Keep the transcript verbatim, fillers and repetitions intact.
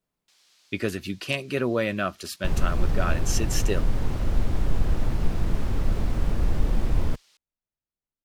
Because if you can't get away enough to spend time with God and sit still,